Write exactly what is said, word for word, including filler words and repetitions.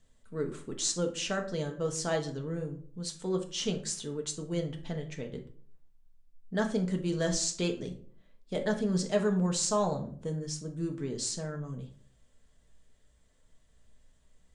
roof, which sloped sharply on both sides of the room, was full of chinks through which the wind penetrated. Nothing could be less stately, yet nothing was ever more solemn than this lugubrious ceremony.